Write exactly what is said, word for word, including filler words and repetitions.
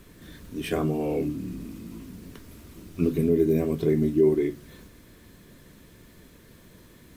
diciamo, uno che noi riteniamo tra i migliori